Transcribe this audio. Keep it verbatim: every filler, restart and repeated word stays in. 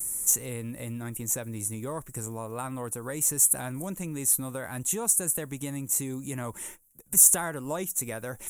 in in nineteen seventies New York, because a lot of landlords are racist, and one thing leads to another, and just as they're beginning to, you know, start a life together,